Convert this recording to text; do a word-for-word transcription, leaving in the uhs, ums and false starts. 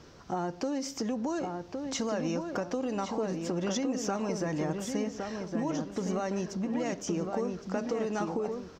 А, то есть любой а, то есть человек, любой который человек, находится в режиме самоизоляции, в режиме самоизоляции, может позвонить в библиотеку, которая находится